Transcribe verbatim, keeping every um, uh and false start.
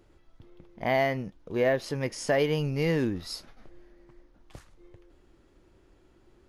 And we have some exciting news.